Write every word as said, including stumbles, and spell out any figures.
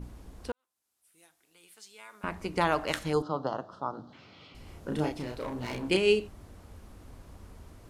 Ja, levensjaar maakte ik daar ook echt heel veel werk van. Want toen had je het online date.